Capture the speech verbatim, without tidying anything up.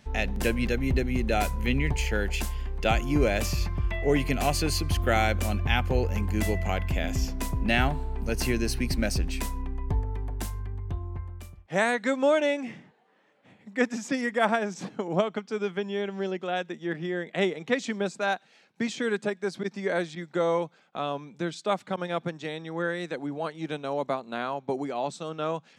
at w w w dot vineyard church dot u s, or you can also subscribe on Apple and Google Podcasts. Now, let's hear this week's message. Hey, good morning. Good to see you guys. Welcome to the Vineyard. I'm really glad that you're here. Hey, in case you missed that, be sure to take this with you as you go. Um, there's stuff coming up in January that we want you to know about now, but we also know